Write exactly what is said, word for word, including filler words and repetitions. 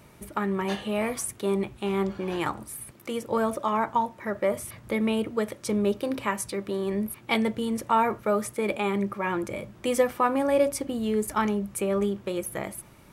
on my hair, skin, and nails. These oils are all-purpose. They're made with Jamaican castor beans, and the beans are roasted and grounded. These are formulated to be used on a daily basis.